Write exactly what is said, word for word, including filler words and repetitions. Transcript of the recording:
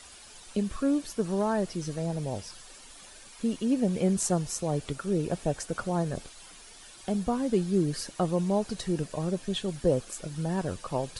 improves the varieties of animals. He even in some slight degree affects the climate, and by the use of a multitude of artificial bits of matter called